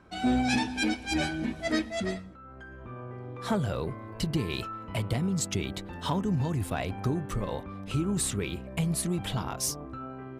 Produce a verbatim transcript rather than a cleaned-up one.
Hello, today I demonstrate how to modify GoPro Hero three and three Plus.